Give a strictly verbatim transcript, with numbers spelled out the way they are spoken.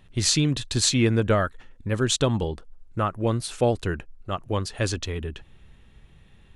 He seemed to see in the dark, never stumbled, not once faltered, not once hesitated.